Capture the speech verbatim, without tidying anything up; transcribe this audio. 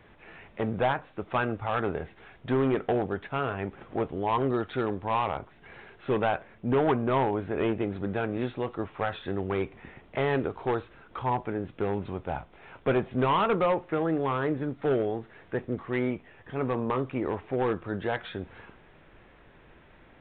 And that's the fun part of this, doing it over time with longer term products so that no one knows that anything's been done. You just look refreshed and awake, and of course confidence builds with that. But it's not about filling lines and folds that can create kind of a monkey or forward projection.